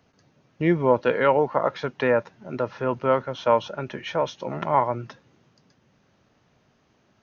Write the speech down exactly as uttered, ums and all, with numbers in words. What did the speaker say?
Nu wordt de euro geaccepteerd en door veel burgers zelfs enthousiast omarmd.